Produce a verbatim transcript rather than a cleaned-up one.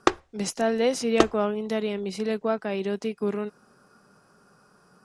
Bestalde, Siriako agintarien bizilekua Kairotik urrun egin dira.